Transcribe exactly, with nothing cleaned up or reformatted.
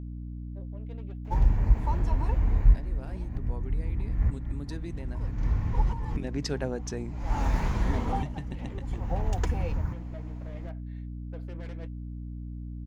Phone के लिए gift phone जबर। अरे वाह, ये तो बहुत बढ़िया आइडिया है। मुझ, मुझे भी देना है, मैं भी छोटा बच्चा ही। ओके, सबसे बड़े